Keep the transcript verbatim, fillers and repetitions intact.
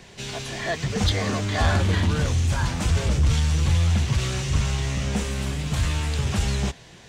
That's a heck of a channel, guys.